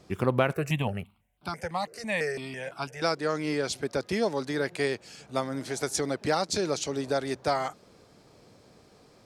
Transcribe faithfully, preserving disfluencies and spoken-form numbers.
Dico Roberto Gidoni. Tante macchine, al di là di ogni aspettativa, vuol dire che la manifestazione piace, la solidarietà